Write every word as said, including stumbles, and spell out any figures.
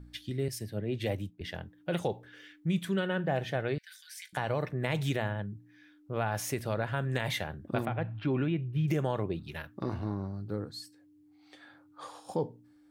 تشکیل ستاره جدید بشن. ولی خب میتونن هم در شرایط خاصی قرار نگیرن و ستاره هم نشن و فقط جلوی دید ما رو بگیرن. آها درست. خب